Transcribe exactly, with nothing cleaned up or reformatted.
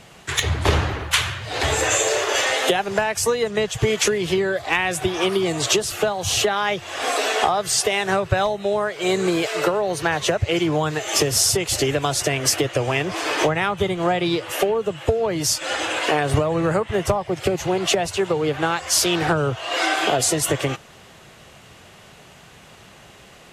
Gavin Baxley and Mitch Petrie here as the Indians just fell shy of Stanhope Elmore in the girls matchup, eighty-one to sixty. The Mustangs get the win. We're now getting ready for the boys as well. We were hoping to talk with Coach Winchester, but we have not seen her uh, since the conclusion.